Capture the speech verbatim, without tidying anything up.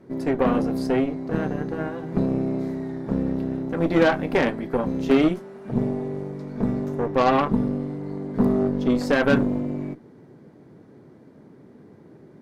two bars of C, da, da, da. Then we do that again. We've got G for a bar, G seven,